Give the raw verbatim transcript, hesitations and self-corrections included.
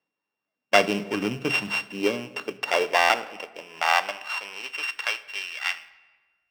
Bei den Olympischen Spielen tritt Taiwan unter dem Namen Chinesisches Taipeh an.